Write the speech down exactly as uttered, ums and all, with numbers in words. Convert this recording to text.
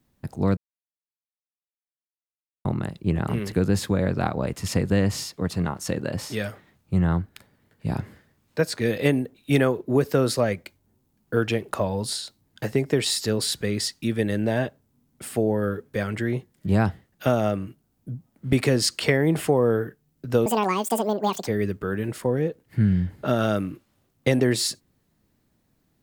like Lord, moment, you know, mm. to go this way or that way, to say this or to not say this. Yeah. You know? Yeah. That's good. And, you know, with those like urgent calls, I think there's still space even in that for boundary. Yeah. Um, because caring for those in our lives doesn't mean we have to carry the burden for it. Hmm. Um, and there's